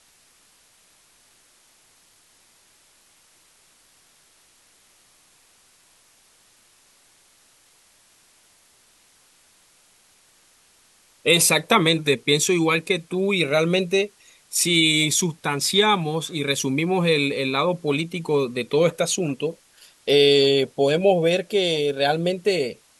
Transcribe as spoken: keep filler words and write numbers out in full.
Exactamente, pienso igual que tú y realmente si sustanciamos y resumimos el, el lado político de todo este asunto, eh, podemos ver que realmente